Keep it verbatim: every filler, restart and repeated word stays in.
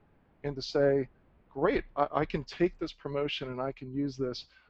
and to say, great, I, I can take this promotion and I can use this